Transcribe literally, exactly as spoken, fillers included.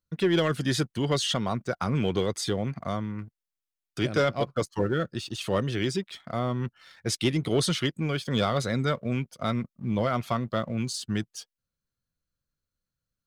Danke wieder mal für diese durchaus charmante Anmoderation. Ähm, dritte Gerne, auch Podcast-Folge. Ich ich freue mich riesig. Ähm, es geht in großen Schritten Richtung Jahresende und ein Neuanfang bei uns mit